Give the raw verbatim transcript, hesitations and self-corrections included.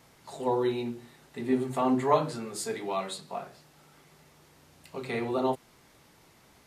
chlorine. They've even found drugs in the city water supplies. Okay, well then I'll